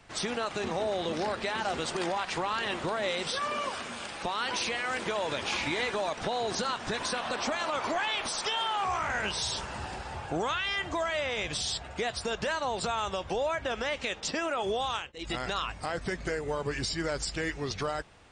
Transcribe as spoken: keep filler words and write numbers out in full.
two nothing hole to work out of as we watch Ryan Graves find Sharon Govich. Yegor pulls up, picks up the trailer. Graves scores! Ryan Graves gets the Devils on the board to make it two to one. They did I, not. I think they were, but you see that skate was dragged.